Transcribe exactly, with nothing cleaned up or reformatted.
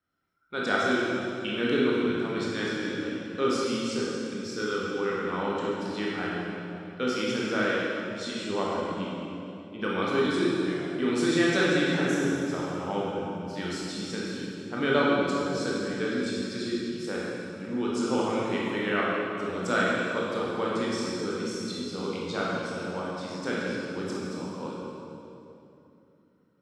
那假设赢了更多，可能他们现在是哎二十一胜 instead of 十二，然后就直接排二十一胜在戏剧化排第五，你懂吗？所以就是勇士现在战绩看似很糟，然后只有十七胜制，还没有到五成的胜率，但是其实这些比赛，如果之后他们可以 figure out 怎么在这种关键时刻第四节之后赢下比赛的话，其实战绩是不会这么糟糕的。